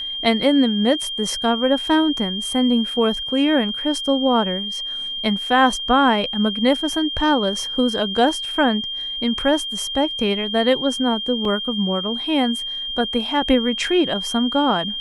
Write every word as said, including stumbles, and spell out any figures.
and in the midst discovered a fountain, sending forth clear and crystal waters, and fast by a magnificent palace, whose august front impressed the spectator that it was not the work of mortal hands, but the happy retreat of some god.